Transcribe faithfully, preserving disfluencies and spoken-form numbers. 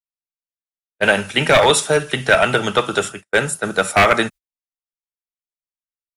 Wenn ein Blinker ausfällt, blinkt der andere mit doppelter Frequenz, damit der Fahrer den